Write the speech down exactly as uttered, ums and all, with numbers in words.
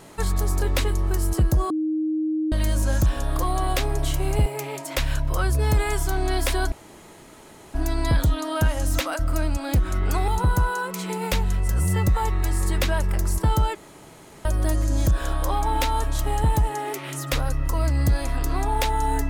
Что стучит по стеклу, ли закончить. Поздний рейс унесет меня, желая спокойной ночи. Засыпать без тебя, как вставать, а так не очень. Спокойной ночи.